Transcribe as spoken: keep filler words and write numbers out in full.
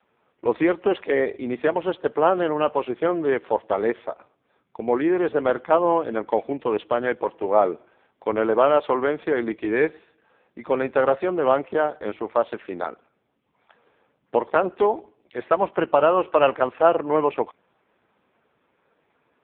Lo cierto es que iniciamos este plan en una posición de fortaleza, como líderes de mercado en el conjunto de España y Portugal, con elevada solvencia y liquidez y con la integración de Bankia en su fase final. Por tanto, estamos preparados para alcanzar nuevos objetivos.